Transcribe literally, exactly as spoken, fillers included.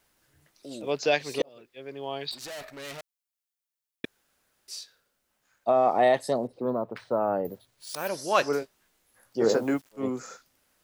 How about Zach McKinley? Do you have any wires? Zach, may I have... Uh, I accidentally threw him out the side. Side of what? what a, it's a new move.